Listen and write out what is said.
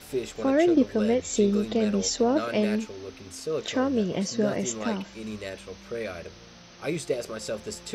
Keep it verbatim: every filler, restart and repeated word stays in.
Foreign diplomacy can be suave and charming as well as tough. I used to ask myself this too.